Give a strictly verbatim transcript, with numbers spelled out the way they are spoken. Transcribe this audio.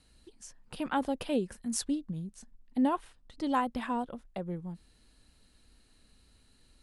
These came other cakes and sweetmeats, enough to delight the heart of everyone.